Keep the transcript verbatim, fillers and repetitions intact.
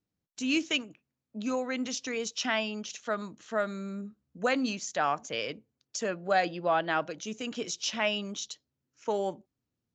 do you think your industry has changed from from when you started to where you are now? But do you think it's changed for